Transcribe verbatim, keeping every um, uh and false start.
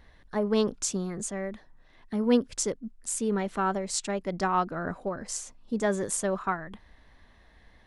I winked, he answered. I winked to see my father strike a dog or a horse. He does it so hard.